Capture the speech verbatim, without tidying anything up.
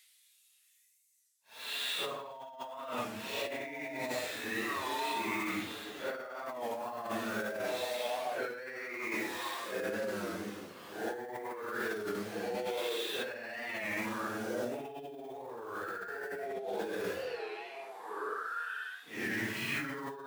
If you're